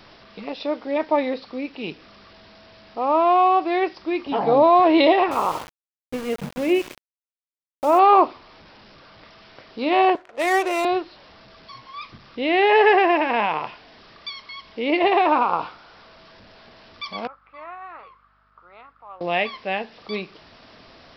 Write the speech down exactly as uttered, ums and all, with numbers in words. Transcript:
Yeah, show Grandpa your Squeaky. Oh, there's Squeaky. Oh, yeah. Is it Squeak? Oh. Yes, there it is. Yeah. Yeah. Okay. Grandpa likes that Squeaky.